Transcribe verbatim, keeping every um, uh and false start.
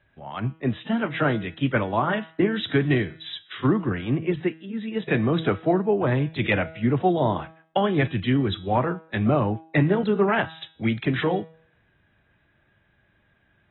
On. Instead of trying to keep it alive, there's good news. TruGreen is the easiest and most affordable way to get a beautiful lawn. All you have to do is water and mow, and they'll do the rest. Weed control,